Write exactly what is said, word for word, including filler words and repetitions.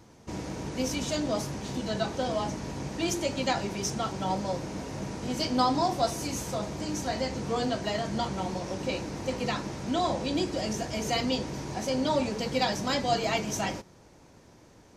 decision was to the doctor was, please take it out if it's not normal. Is it normal for cysts or things like that to grow in the bladder? Not normal. Okay, take it out. No, we need to ex examine. I said, no, you take it out. It's my body. I decide.